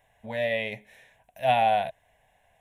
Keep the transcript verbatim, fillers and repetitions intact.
way. Uh,